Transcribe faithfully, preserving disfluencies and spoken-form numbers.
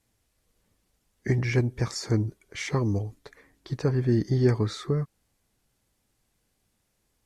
Une jeune personne charmante qui est arrivée hier au soir.